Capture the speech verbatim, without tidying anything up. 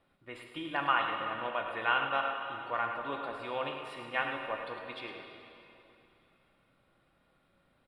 Vestì la maglia della Nuova Zelanda in quarantadue occasioni, segnando quattordici reti.